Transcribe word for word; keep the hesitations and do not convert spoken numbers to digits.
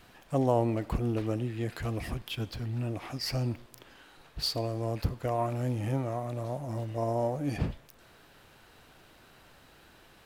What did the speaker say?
اللهم كن لوليك الحجة بن الحسن صلواتك عليه وعلى آبائه